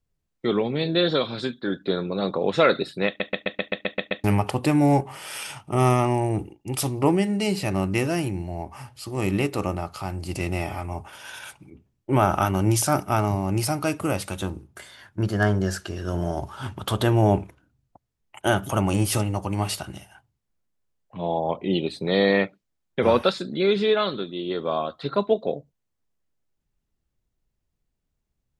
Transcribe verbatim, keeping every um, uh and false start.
いや、路面電車が走ってるっていうのもなんかおしゃれですね。ねまあ、とても、あの、その路面電車のデザインもすごいレトロな感じでね、あの、まあ、あの、に、さん、あの、に、さんかいくらいしかちょっと見てないんですけれども、まあとても、うんこれも印象に残りましたね。ああ、いいですね。てかはい。私、ニュージーランドで言えば、テカポコ